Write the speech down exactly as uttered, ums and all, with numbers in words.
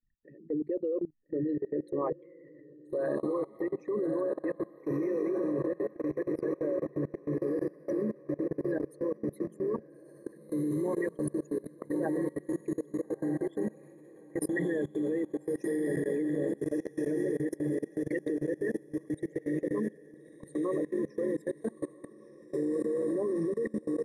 ده بجد رمز ضمير ذكاء اصطناعي. فهو ابتدى الشغل إن هو ياخد كمية قليلة من الداتا، كان فاكر ساعتها كنا بتصور خمسين صورة ومجموعة مية وخمسين صورة، احنا عملنا تكنيك كده اسمه أوتوميشن بحيث إن احنا نغير فيها شوية نغير بحيث إن نكتب الداتا خمسين شكل منهم، وصلنا لألفين وشوية ساعتها ونوع الموديل